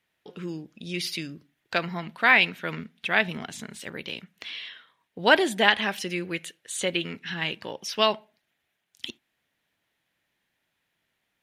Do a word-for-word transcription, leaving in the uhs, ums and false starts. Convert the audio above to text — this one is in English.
who used to come home crying from driving lessons every day. What does that have to do with setting high goals? Well,